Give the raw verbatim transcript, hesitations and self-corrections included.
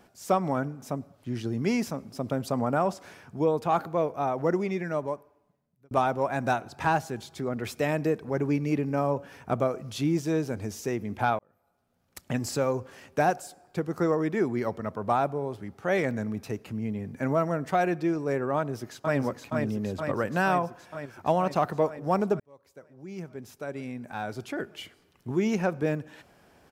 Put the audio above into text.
someone, some usually me, some, sometimes someone else, will talk about uh, what do we need to know about the Bible and that passage to understand it? What do we need to know about Jesus and his saving power? And so that's typically what we do. We open up our Bibles, we pray, and then we take communion. And what I'm going to try to do later on is explain what communion is. But right now, I want to talk about one of the books that we have been studying as a church. We have been